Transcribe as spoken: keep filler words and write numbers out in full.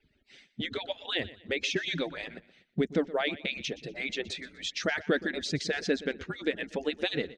You go all in. Make sure you go in with the right agent, an agent whose track record of success has been proven and fully vetted.